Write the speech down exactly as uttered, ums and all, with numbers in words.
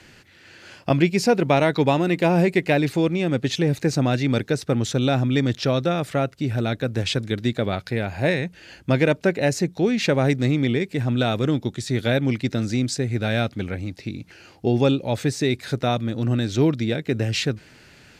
अमरीकी सदर Barack Obama ने कहा है कि कैलिफोर्निया में पिछले हफ्ते समाजी मरकज़ पर मुसल्लह हमले में चौदह अफराद की हलाकत दहशतगर्दी का वाक़या है, मगर अब तक ऐसे कोई शवाहिद नहीं मिले कि हमलावरों को किसी गैर मुल्की तंजीम से हिदायत मिल रही थी। ओवल ऑफिस से एक खिताब में उन्होंने जोर दिया कि दहशत